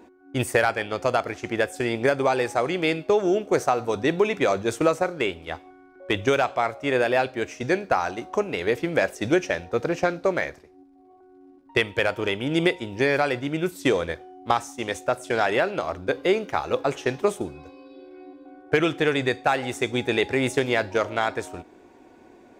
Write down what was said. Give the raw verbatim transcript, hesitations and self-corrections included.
In serata è notata precipitazioni in graduale esaurimento ovunque, salvo deboli piogge sulla Sardegna. Peggiora a partire dalle Alpi occidentali, con neve fin verso i duecento trecento metri. Temperature minime in generale diminuzione, massime stazionarie al nord e in calo al centro-sud. Per ulteriori dettagli seguite le previsioni aggiornate sul